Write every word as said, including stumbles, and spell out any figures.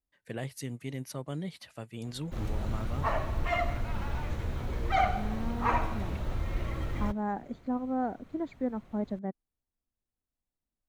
Vielleicht sehen wir den Zauber nicht, weil wir ihn suchen, wo er mal war. Ja, okay. Aber ich glaube, Kinder spüren auch heute Wetter.